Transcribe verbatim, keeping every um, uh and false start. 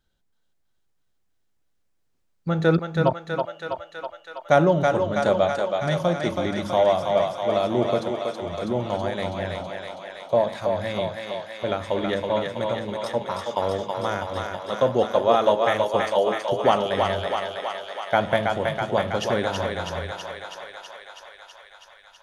มันจะมันจะมันจะมันจะมันจะมันจะการล่วงขนมันจะแบบไม่ค่อยติดลิ้นเขาอะแบบเวลาลูกก็จะขนจะล่วงน้อยอะไรเงี้ยก็ทำให้เวลาเขาเลียก็ไม่ต้องเข้าปากเขามากเลยแล้วก็บวกกับว่าเราแปรงขนเขาทุกวันเลยการแปรงขนทุกวันก็ช่วยได้